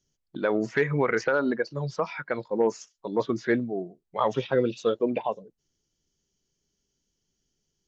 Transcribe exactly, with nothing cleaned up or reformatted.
لو فهموا الرسالة اللي جات لهم صح كانوا خلاص خلصوا الفيلم و- وما فيش حاجة من اللي حصلت لهم دي حصلت.